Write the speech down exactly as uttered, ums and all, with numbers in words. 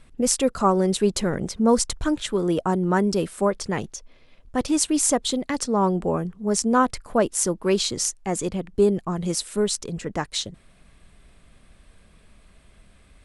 Mister Collins returned most punctually on Monday fortnight, but his reception at Longbourn was not quite so gracious as it had been on his first introduction.